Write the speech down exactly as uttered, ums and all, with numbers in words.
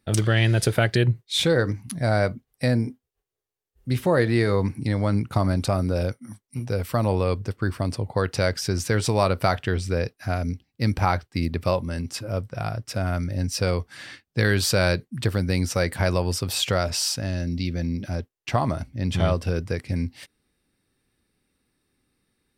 of the brain that's affected? Sure. Uh, and before I do, you know, one comment on the the frontal lobe, the prefrontal cortex, is there's a lot of factors that um, impact the development of that. Um, and so there's uh, different things like high levels of stress and even uh, trauma in childhood mm. that can